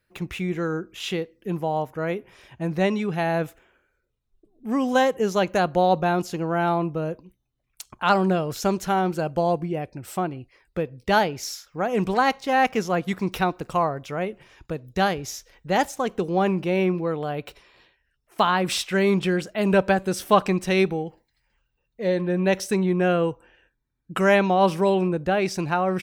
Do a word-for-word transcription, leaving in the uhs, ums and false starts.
computer shit involved, right? And then you have roulette is like that ball bouncing around, but I don't know. Sometimes that ball be acting funny. But dice, right? And blackjack is like you can count the cards, right? But dice, that's like the one game where like five strangers end up at this fucking table. And the next thing you know, grandma's rolling the dice and however